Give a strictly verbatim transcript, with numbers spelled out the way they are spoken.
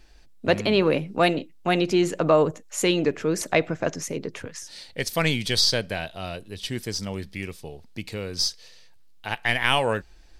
But mm. anyway, when when it is about saying the truth, I prefer to say the truth. It's funny you just said that. Uh, the truth isn't always beautiful, because an hour